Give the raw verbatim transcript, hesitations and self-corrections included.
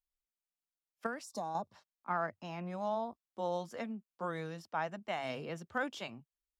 First up, our annual Bulls and Brews by the Bay is approaching.